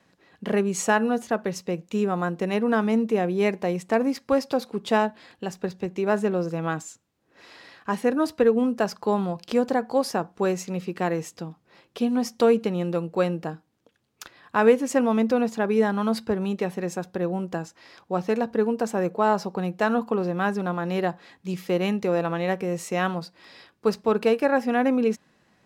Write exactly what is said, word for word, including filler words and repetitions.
revisar nuestra perspectiva, mantener una mente abierta y estar dispuesto a escuchar las perspectivas de los demás. Hacernos preguntas como, ¿qué otra cosa puede significar esto? ¿Qué no estoy teniendo en cuenta? A veces el momento de nuestra vida no nos permite hacer esas preguntas o hacer las preguntas adecuadas o conectarnos con los demás de una manera diferente o de la manera que deseamos, pues porque hay que reaccionar en milisegundos.